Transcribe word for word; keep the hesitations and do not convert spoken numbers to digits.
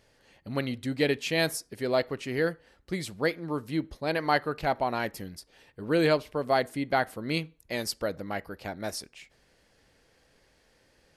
And when you do get a chance, if you like what you hear, please rate and review Planet Microcap on iTunes. It really helps provide feedback for me and spread the microcap message.